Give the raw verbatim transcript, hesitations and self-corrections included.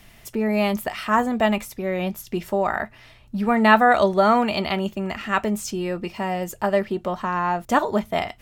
experience that hasn't been experienced before. You are never alone in anything that happens to you because other people have dealt with it.